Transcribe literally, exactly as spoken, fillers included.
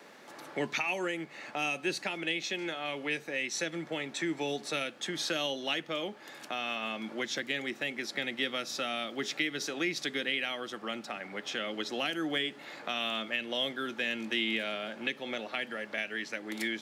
We're powering uh, this combination uh, with a seven point two volt uh, two-cell LiPo, um, which again we think is going to give us, uh, which gave us at least a good eight hours of runtime, which uh, was lighter weight um, and longer than the uh, nickel metal hydride batteries that we used.